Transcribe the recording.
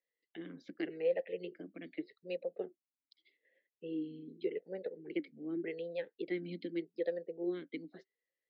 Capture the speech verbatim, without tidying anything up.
a sacarme de la clínica para que esté con mi papá. Y yo le comento como que tengo hambre, niña, y también yo también, yo también tengo, tengo fastidio.